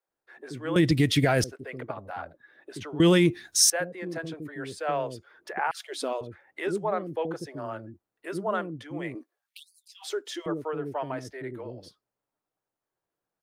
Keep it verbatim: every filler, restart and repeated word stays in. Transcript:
is really to get you guys to think about that, is to really set the intention for yourselves, to ask yourselves, is what I'm focusing on, is what I'm doing closer to or further from my stated goals?